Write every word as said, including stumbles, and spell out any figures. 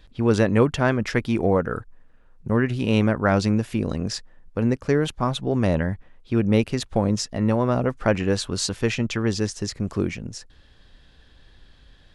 He was at no time a tricky orator, nor did he aim at rousing the feelings, but in the clearest possible manner he would make his points, and no amount of prejudice was sufficient to resist his conclusions.